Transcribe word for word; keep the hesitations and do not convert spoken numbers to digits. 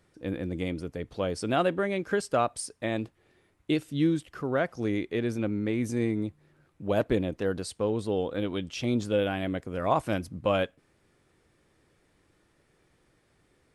in, in the games that they play. So now they bring in Kristaps, and if used correctly, it is an amazing weapon at their disposal, and it would change the dynamic of their offense. But